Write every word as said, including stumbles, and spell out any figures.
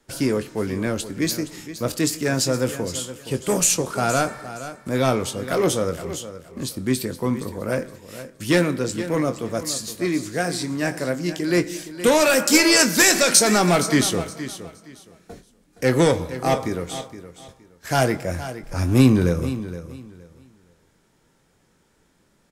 όχι πολύ νέος στην πίστη, βαφτίστηκε ένας αδερφός. Και τόσο χαρά, μεγάλος, καλός αδερφός. Στην πίστη ακόμη προχωράει. Βγαίνοντας λοιπόν από το βαπτιστήρι, βγάζει μια κραυγή και λέει: τώρα Κύριε δεν θα ξαναμαρτήσω. Εγώ άπειρος χάρηκα. Αμήν λέω.